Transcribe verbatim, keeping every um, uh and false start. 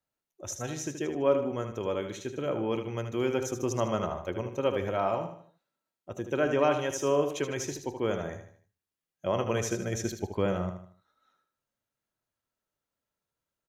A snaží se tě uargumentovat. A když tě teda uargumentuje, tak co to znamená? Tak on teda vyhrál a ty teda děláš něco, v čem nejsi spokojený. Jo, nebo nejsi, nejsi spokojená.